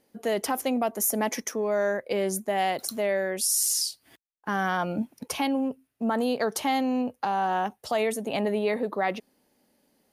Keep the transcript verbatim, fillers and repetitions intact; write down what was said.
The tough thing about the Symmetra Tour is that there's um, ten money or ten uh, players at the end of the year who graduate